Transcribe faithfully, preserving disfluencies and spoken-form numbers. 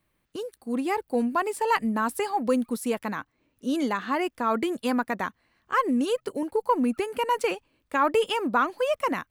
ᱤᱧ courier company ᱥᱟᱞᱟᱜ ᱱᱟᱥᱮ ᱦᱚᱸ ᱵᱟᱹᱧ ᱠᱩᱥᱤ ᱟᱠᱟᱱᱟ ᱾ ᱤᱧ ᱞᱟᱦᱟᱨᱮ ᱠᱟᱹᱣᱰᱤᱧ ᱮᱢ ᱟᱠᱟᱫᱟ ᱟᱨ ᱱᱤᱛ ᱩᱱᱠᱩ ᱠᱚ ᱢᱤᱛᱟᱹᱧ ᱠᱟᱱᱟ ᱡᱮ ᱠᱟᱹᱣᱰᱤ ᱮᱢ ᱵᱟᱝ ᱦᱩᱭ ᱟᱠᱟᱱᱟ ᱾